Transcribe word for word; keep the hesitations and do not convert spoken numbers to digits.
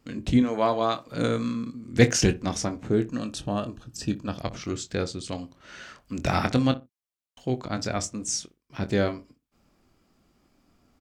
Tino Wahrer ähm, wechselt nach Sankt Pölten und zwar im Prinzip nach Abschluss der Saison. Und da hatte man Druck. Also erstens hat er